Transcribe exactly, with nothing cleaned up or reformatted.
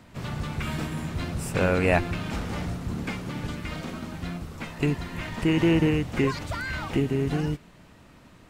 So yeah. Do, do, do, do, do, do, do, do.